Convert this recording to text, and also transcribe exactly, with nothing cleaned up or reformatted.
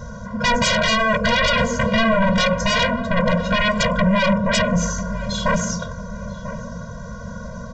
She's